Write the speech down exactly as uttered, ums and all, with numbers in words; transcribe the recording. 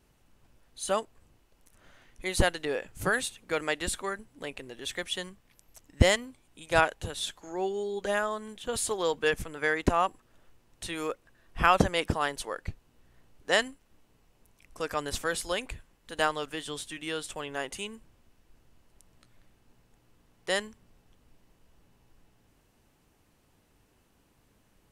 So, here's how to do it. First, go to my Discord, link in the description. Then, you got to scroll down just a little bit from the very top to how to make clients work. Then, click on this first link to download Visual Studios twenty nineteen. Then,